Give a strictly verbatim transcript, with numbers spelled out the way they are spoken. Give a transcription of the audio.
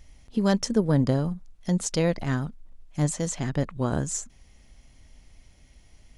He went to the window and stared out, as his habit was.